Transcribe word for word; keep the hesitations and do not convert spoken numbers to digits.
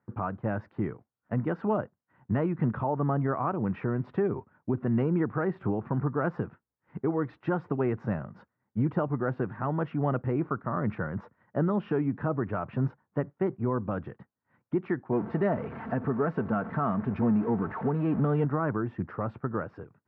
Podcast Q. And guess what? Now you can call them on your auto insurance too with the Name Your Price tool from Progressive. It works just the way it sounds. You tell Progressive how much you want to pay for car insurance, and they'll show you coverage options that fit your budget. Get your quote today at Progressive dot com to join the over twenty-eight million drivers who trust Progressive.